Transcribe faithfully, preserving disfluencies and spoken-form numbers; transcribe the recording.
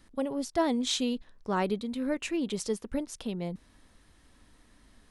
When it was done, she glided into her tree just as the prince came in.